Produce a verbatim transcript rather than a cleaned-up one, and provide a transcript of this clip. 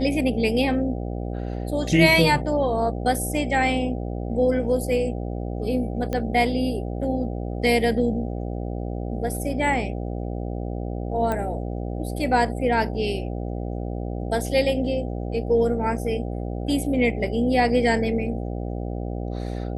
दिल्ली से निकलेंगे हम। सोच रहे ठीक हैं है। या तो बस से जाएं, वोल्वो से, इन- मतलब दिल्ली टू देहरादून बस से जाएं, और उसके बाद फिर आगे बस ले लेंगे एक और, वहां से तीस मिनट लगेंगे आगे जाने में।